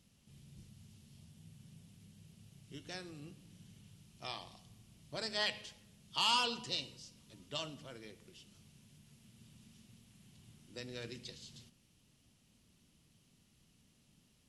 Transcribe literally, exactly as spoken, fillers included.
You can uh, forget all things and don't forget Krishna. Then you are richest.